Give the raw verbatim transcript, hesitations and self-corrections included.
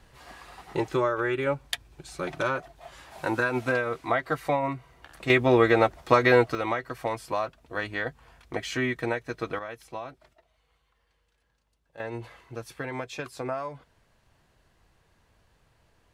into our radio, just like that. And then the microphone cable, we're gonna plug it into the microphone slot right here. Make sure you connect it to the right slot. And that's pretty much it. So now